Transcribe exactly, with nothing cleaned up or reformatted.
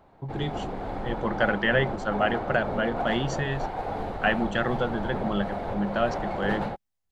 trips eh, por carretera y cruzar varios, pra- varios países. Hay muchas rutas de tren, como la que me comentabas, que pueden